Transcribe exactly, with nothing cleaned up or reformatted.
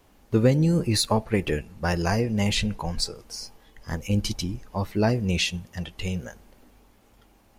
The venue is operated by Live Nation Concerts, an entity of Live Nation Entertainment.